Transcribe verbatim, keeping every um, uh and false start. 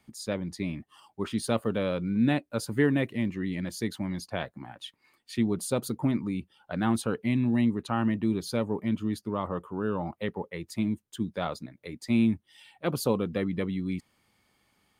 seventeen, where she suffered a neck, a severe neck injury in a six women's tag match. She would subsequently announce her in-ring retirement due to several injuries throughout her career on April eighteenth, two thousand eighteen. Episode of W W E